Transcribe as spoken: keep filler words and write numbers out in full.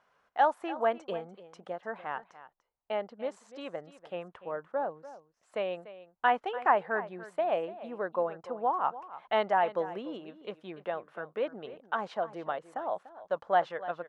Elsie went in to get her hat, and Miss Stevens came toward Rose, saying, "I think I heard you say you were going to walk, and I believe, if you don't forbid me, I shall do myself the pleasure of